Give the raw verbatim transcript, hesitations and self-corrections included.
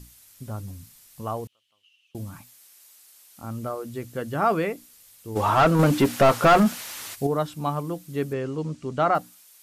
dan laut atau sungai. Anda jika jawe, Tuhan menciptakan uras makhluk je belum tu darat,